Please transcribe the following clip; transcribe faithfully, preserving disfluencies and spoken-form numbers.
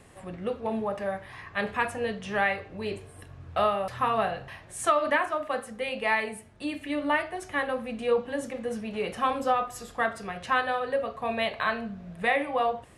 with lukewarm water and patting it dry with a towel. So that's all for today, guys. If you like this kind of video, please give this video a thumbs up, subscribe to my channel, leave a comment, and very well